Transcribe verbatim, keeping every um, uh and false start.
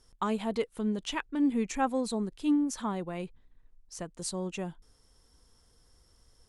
"I had it from the chapman who travels on the King's highway," said the soldier.